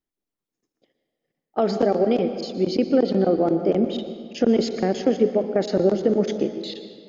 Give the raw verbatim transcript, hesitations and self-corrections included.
Els dragonets, visibles en el bon temps, són escassos i poc caçadors de mosquits.